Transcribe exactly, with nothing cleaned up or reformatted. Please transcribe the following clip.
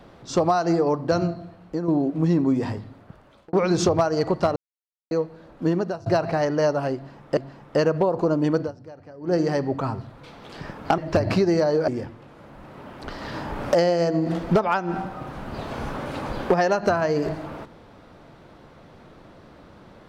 Soomaaliya oo dhan inuu muhiim u yahay wuxuu Soomaaliya ku taalayo muhiimadaas gaarka ah ay leedahay airportkuna muhiimadaas gaarka u leeyahay buu ka hadlay aan taakiidayo een dabcan waxay la tahay